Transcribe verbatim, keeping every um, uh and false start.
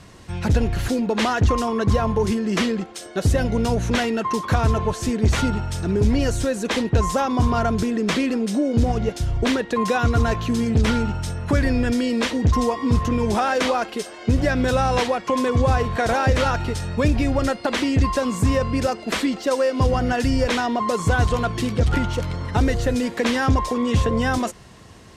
Hata nikifumba macho na una jambo hili hili, nafsi yangu na ufu na inatukana kwa siri siri. Ameumia siwezi kumtazama mara mbili mbili, mguu moja umetengana na kiwiliwili. Kweli nimeamini utu wa mtu ni uhai wake, nje amelala watu wamewahi karai lake. Wengi wanatabiri tanzia bila kuficha, wema wanalia na mabazazi wanapiga picha. Amechanika nyama kuonyesha nyama